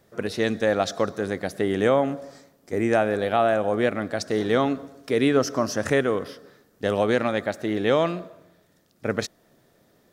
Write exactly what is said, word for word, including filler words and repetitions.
Presidente de las Cortes de Castilla y León, querida delegada del Gobierno en Castilla y León, queridos consejeros del Gobierno de Castilla y León, representantes